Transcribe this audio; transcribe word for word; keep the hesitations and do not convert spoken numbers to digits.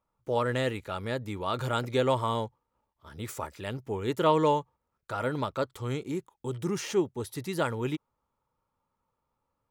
पोरण्या रिकाम्या दिवाघरांत गेलों हांव आनी फाटल्यान पळयत रावलों कारण म्हाका थंय एक अदृश्य उपस्थिती जाणवली.